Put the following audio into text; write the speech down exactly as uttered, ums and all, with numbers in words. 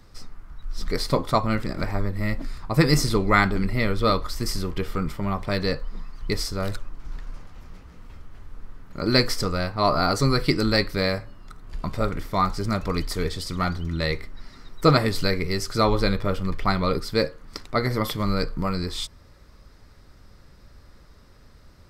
Let's get stocked up on everything that they have in here. I think this is all random in here as well, because this is all different from when I played it yesterday. The leg's still there. I like that. As long as I keep the leg there, I'm perfectly fine, because there's no body to it. It's just a random leg. Don't know whose leg it is, because I was the only person on the plane by the looks of it. But I guess it must be one of the one of this.